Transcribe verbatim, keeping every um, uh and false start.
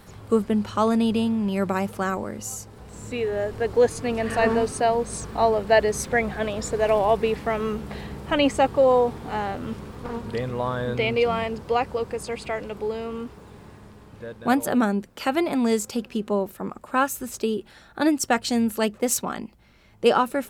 who have been pollinating nearby flowers. See the, the glistening inside those cells? All of that is spring honey, so that'll all be from honeysuckle, um, dandelions. dandelions, black locusts are starting to bloom. Once a month, Kevin and Liz take people from across the state on inspections like this one. They offer